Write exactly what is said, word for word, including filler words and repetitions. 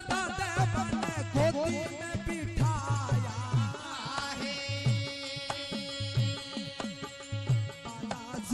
गोदी में बिठाया है,